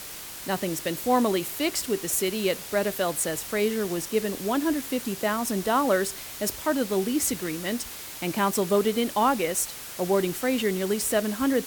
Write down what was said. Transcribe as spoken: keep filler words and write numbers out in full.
Nothing's been formally fixed with the city, yet Bredefeld says Fraser was given one hundred fifty thousand dollars as part of the lease agreement, and council voted in August, awarding Fraser nearly seven hundred